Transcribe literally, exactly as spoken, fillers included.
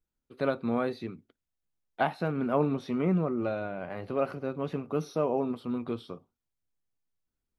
ثلاث مواسم احسن من اول موسمين، ولا يعني تبقى اخر ثلاث مواسم قصه واول موسمين قصه؟